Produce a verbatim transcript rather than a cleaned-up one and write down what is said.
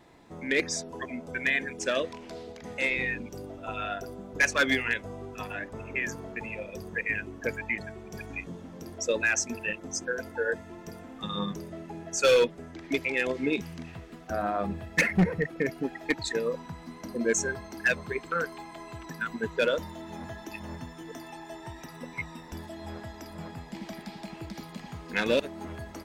mix from the man himself, and uh, that's why we don't have uh, his video for him, because it's usually so last minute stir stir. Um, so me hang out with me, um, we could chill and listen, have a great time. And I'm gonna shut up. And I love it.